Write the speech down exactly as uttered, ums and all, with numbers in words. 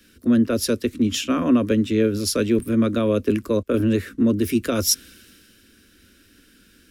dokumentacja techniczna, ona będzie w zasadzie wymagała tylko pewnych modyfikacji.